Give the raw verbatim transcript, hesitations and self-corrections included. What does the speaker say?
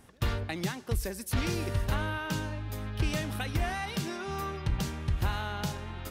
And Yankel says it's me. I, ki em chayenu.